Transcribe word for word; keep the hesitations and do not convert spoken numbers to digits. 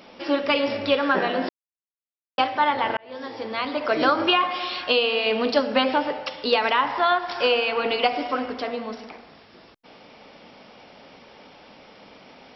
Zulka, yo quiero mandarle un saludo para la Radio Nacional de Colombia. Eh, muchos besos y abrazos. Eh, bueno, y gracias por escuchar mi música.